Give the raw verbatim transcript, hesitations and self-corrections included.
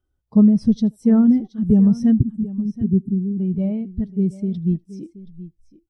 Come associazione abbiamo sempre cercato di produrre idee per dei servizi.